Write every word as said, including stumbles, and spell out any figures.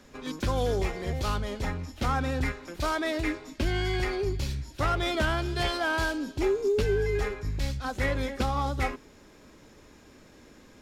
He told me famine, famine, famine, mm, famine on the land. Ooh, I said because of